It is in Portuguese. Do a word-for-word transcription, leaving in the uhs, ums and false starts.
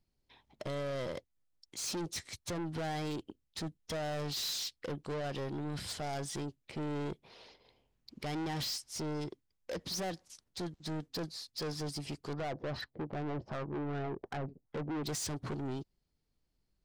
Uh, sinto que também tu estás agora numa fase em que ganhaste, apesar de tudo, todos, todas as dificuldades, acho que ganhaste alguma admiração por mim.